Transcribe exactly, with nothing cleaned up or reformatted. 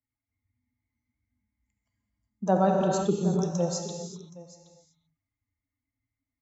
Давай приступим к тесту.